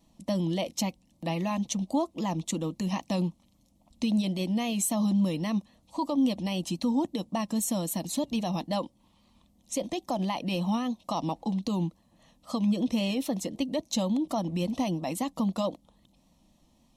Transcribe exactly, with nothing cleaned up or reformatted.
tầng Lệ Trạch, Đài Loan, Trung Quốc làm chủ đầu tư hạ tầng. Tuy nhiên đến nay, sau hơn mười năm, khu công nghiệp này chỉ thu hút được ba cơ sở sản xuất đi vào hoạt động. Diện tích còn lại để hoang, cỏ mọc um tùm. Không những thế, phần diện tích đất trống còn biến thành bãi rác công cộng.